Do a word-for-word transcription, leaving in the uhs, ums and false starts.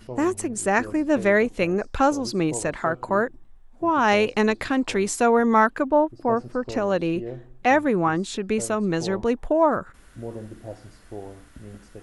"That's exactly the very thing that puzzles me," said Harcourt. "Why, in a country so remarkable for fertility, everyone should be so miserably poor."